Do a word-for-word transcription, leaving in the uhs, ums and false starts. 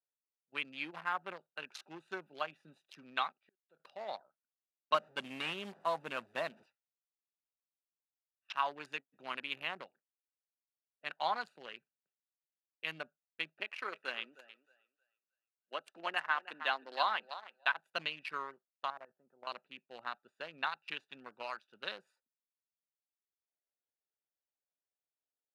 when you have an, an exclusive license to not just the car, but the name of an event, how is it going to be handled? And honestly, in the big picture of things, what's going to happen down the line? That's the major thought I think a lot of people have to say, not just in regards to this.